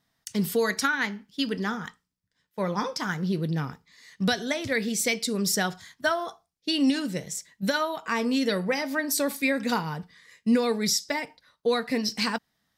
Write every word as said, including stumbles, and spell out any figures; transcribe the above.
And for a time, he would not. For a long time, he would not. But later he said to himself, though he knew this, though I neither reverence or fear God, nor respect or have